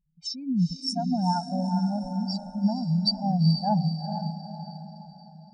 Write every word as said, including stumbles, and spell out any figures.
Assuming that somewhere out there in the northeast, the mountains are in the dark.